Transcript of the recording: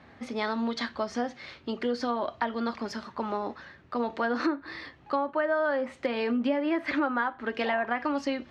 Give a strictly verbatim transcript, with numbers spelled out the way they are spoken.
enseñado muchas cosas, incluso algunos consejos como cómo puedo, cómo puedo este, día a día ser mamá, porque la verdad como soy